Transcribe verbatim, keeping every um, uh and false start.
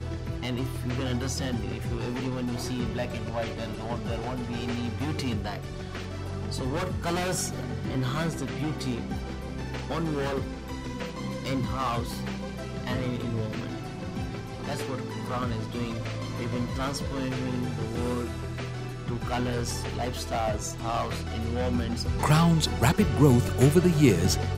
And if you can understand, if you, everyone you see black and white, then won't, there won't be any beauty in that. So what colors enhance the beauty on wall, in house and in environment? That's what Crown is doing. They've been transforming the world to colors, lifestyles, house, environments. Crown's rapid growth over the years